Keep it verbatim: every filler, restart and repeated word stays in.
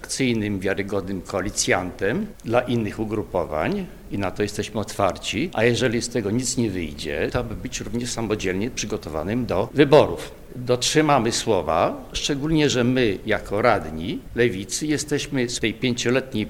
akcyjnym, wiarygodnym koalicjantem dla innych ugrupowań i na to jesteśmy otwarci, a jeżeli z tego nic nie wyjdzie, to aby być również samodzielnie przygotowanym do wyborów. Dotrzymamy słowa, szczególnie, że my jako radni Lewicy jesteśmy z tej pięcioletniej